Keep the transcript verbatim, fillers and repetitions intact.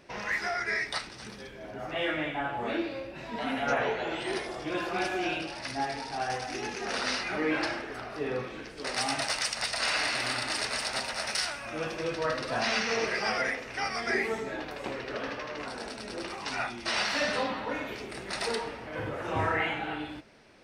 This may or may not work. Alright. U S B C magnetized. Three, two, one. U S B port to back. Cover me! Don't break it. Sorry.